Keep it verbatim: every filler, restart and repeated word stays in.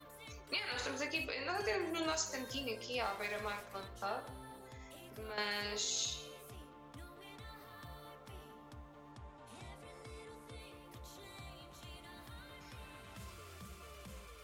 Nie, nós estamos aqui, nós temos no nosso cantinho aqui à beira-mar plantado, mas...